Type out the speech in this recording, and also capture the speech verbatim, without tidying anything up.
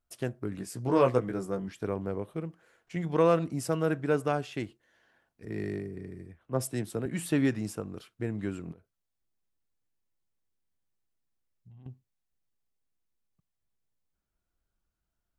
Kent bölgesi. Buralardan biraz daha müşteri almaya bakıyorum. Çünkü buraların insanları biraz daha şey, eee, nasıl diyeyim sana, üst seviyede insanlar benim gözümde. Hı hı.